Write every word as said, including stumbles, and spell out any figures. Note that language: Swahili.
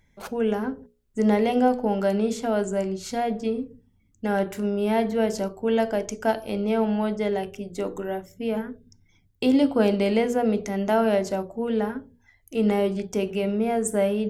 chakula zinalenga kuunganisha wazalishaji na watumiaji wa chakula katika eneo moja la kijiografia ili kuendeleza mitandao ya chakula inayojitegemea zaidi.